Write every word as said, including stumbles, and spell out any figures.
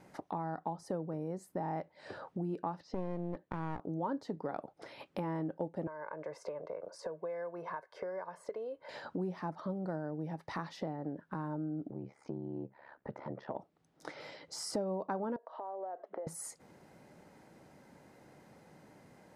are also ways that we often uh, want to grow and open our understanding. So where we have curiosity, we have hunger, we have passion, um, we see potential. So I want to call up this